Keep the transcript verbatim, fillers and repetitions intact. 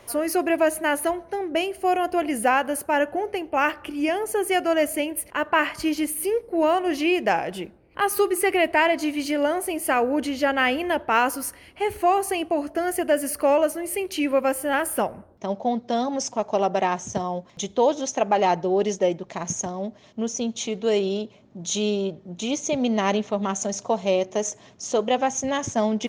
Ações sobre a vacinação também foram atualizadas para contemplar crianças e adolescentes a partir de cinco anos de idade. A subsecretária de Vigilância em Saúde, Janaína Passos, reforça a importância das escolas no incentivo à vacinação. Então, contamos com a colaboração de todos os trabalhadores da educação no sentido aí de disseminar informações corretas sobre a vacinação de